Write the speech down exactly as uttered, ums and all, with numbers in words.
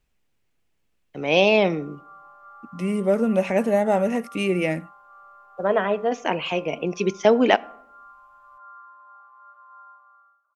تمام. دي برضو من الحاجات اللي انا بعملها كتير يعني. طب انا عايزه اسال حاجه، انت بتسوي الأ-